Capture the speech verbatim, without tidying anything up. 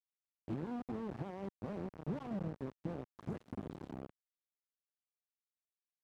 You have a wonderful Christmas.